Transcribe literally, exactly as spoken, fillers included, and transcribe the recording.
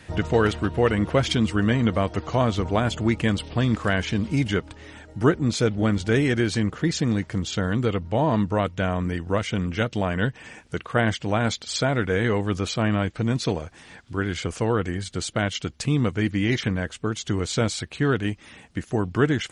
DeForest reporting questions remain about the cause of last weekend's plane crash in Egypt. Britain said Wednesday it is increasingly concerned that a bomb brought down the Russian jetliner that crashed last Saturday over the Sinai Peninsula. British authorities dispatched a team of aviation experts to assess security before British